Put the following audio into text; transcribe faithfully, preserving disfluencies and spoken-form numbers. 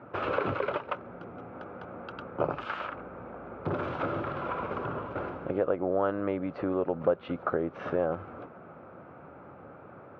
I get like one, maybe two little butt cheek crates, yeah.